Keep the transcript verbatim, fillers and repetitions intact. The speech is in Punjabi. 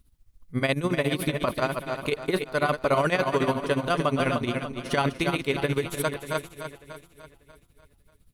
ਮੈਨੂੰ ਨਹੀਂ ਸੀ ਪਤਾ ਕਿ ਇਸ ਤਰ੍ਹਾਂ ਪ੍ਰਾਹੁਣਿਆਂ ਕੋਲੋਂ ਚੰਦਾ ਮੰਗਣ ਦੀ ਸ਼ਾਂਤੀ ਨਿਕੇਤਨ ਵਿੱਚ ਸਖ਼ਤ